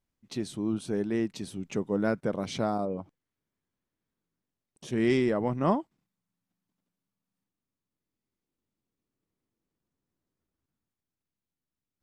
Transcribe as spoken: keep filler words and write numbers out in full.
Leche, su dulce de leche, su chocolate rallado. Sí, ¿a vos no?